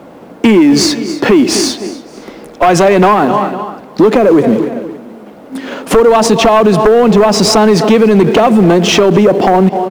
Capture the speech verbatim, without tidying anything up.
is peace. Isaiah nine. Look at it with me. For to us a child is born, to us a son is given, and the government shall be upon